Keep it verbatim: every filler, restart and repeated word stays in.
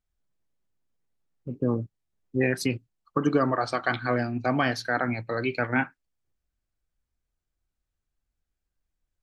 Betul. Iya sih. Aku juga merasakan hal yang sama ya sekarang ya, apalagi karena